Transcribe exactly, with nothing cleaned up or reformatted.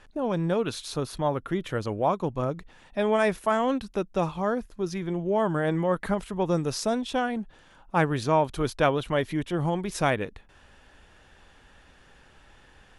No one noticed so small a creature as a wogglebug, and when I found that the hearth was even warmer and more comfortable than the sunshine, I resolved to establish my future home beside it.